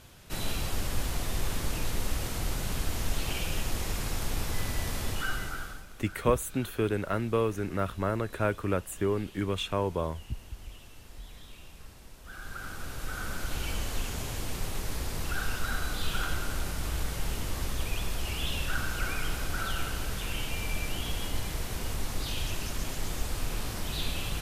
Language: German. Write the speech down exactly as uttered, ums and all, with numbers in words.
Die Kosten für den Anbau sind nach meiner Kalkulation überschaubar.